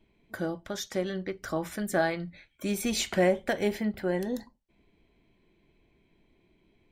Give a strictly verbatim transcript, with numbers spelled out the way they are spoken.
Körperstellen betroffen sein, die sich später evtl.